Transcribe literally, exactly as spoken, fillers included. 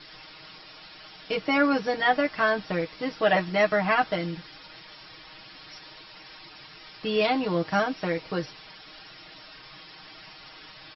If there was another concert, this would have never happened. The annual concert was